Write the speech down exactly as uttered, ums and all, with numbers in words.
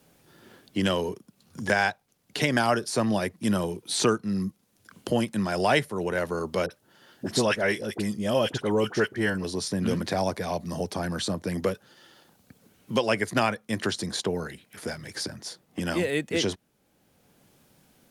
you know, that came out at some like, you know, certain point in my life or whatever. But it's like I, like, you know, I took a road trip here and was listening to a Metallica album the whole time or something. But, but like, it's not an interesting story, if that makes sense. You know, yeah, it, it's it, just.